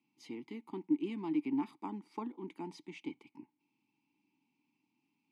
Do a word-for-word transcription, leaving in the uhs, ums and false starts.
Zelte konnten ehemalige Nachbarn voll und ganz bestätigen.